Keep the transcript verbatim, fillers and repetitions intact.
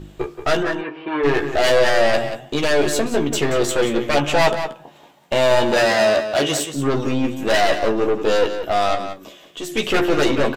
underneath here, I, uh, you know, some of the material is starting to bunch up, and uh, I just relieved that a little bit. Um, just be careful that you don't